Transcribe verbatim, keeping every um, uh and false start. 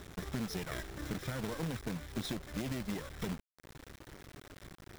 punt zero. Voor verdere inligting besoek w w w punt